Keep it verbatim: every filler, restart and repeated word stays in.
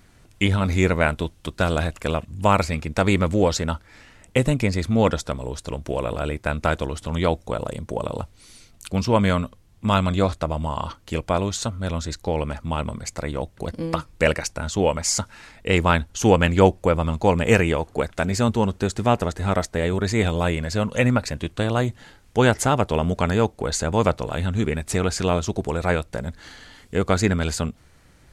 ihan hirveän tuttu tällä hetkellä varsinkin, tai viime vuosina, etenkin siis muodostamaluistelun puolella, eli tämän taitoluistelun joukkuelajin puolella. Kun Suomi on maailman johtava maa kilpailuissa, meillä on siis kolme maailmanmestarijoukkuetta mm. pelkästään Suomessa, ei vain Suomen joukkue, vaan meillä on kolme eri joukkuetta, niin se on tuonut tietysti valtavasti harrastajia juuri siihen lajiin, ja se on enimmäkseen tyttöjen laji. Pojat saavat olla mukana joukkueessa ja voivat olla ihan hyvin, että se ei ole sillä lailla sukupuolirajoitteinen, ja joka siinä mielessä on